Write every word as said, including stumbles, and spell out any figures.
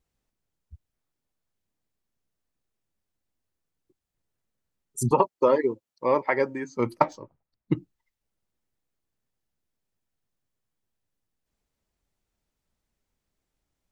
بالظبط، ايوه. اه الحاجات دي بتحصل.